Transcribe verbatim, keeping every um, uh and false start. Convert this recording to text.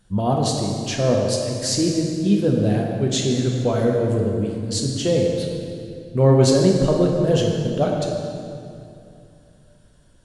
modesty of Charles exceeded even that which he had acquired over the weakness of James, nor was any public measure conducted.